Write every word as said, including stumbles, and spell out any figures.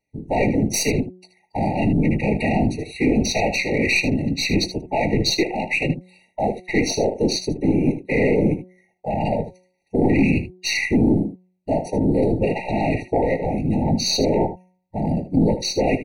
vibrancy. Uh, I'm going to go down to hue and saturation and choose the vibrancy option. I've preset this to be a uh, forty-two. That's a little bit high for it right now, so uh, it looks like